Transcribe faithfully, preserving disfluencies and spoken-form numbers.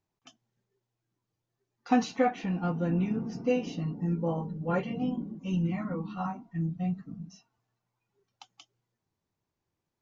Construction of the new station involved widening a narrow high embankment.